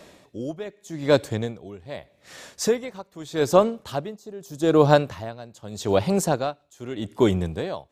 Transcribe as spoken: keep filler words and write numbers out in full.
오백 주기가 되는 올해 세계 각 도시에선 다빈치를 주제로 한 다양한 전시와 행사가 줄을 잇고 있는데요.